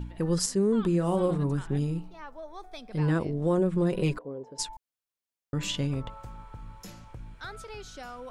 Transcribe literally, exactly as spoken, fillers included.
It will soon be all over with me, yeah, we'll, we'll think about and not it. One of my acorns is or shade. On today's show,